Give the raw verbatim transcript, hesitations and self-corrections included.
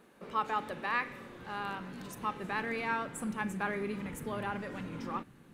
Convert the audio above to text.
Pop out the back, um, just pop the battery out. Sometimes the battery would even explode out of it when you drop it.